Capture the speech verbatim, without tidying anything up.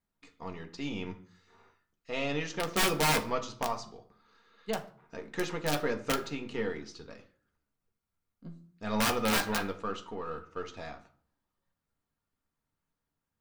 on your team, and you're just going to throw the ball as much as possible. Yeah. Like Christian McCaffrey had thirteen carries today. Mm-hmm. And a lot of those were in the first quarter, first half.